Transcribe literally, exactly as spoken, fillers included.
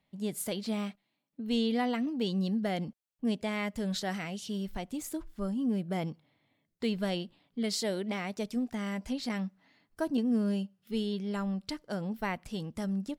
dịch xảy ra. Vì lo lắng bị nhiễm bệnh, người ta thường sợ hãi khi phải tiếp xúc với người bệnh. Tuy vậy, lịch sử đã cho chúng ta thấy rằng có những người vì lòng trắc ẩn và thiện tâm giúp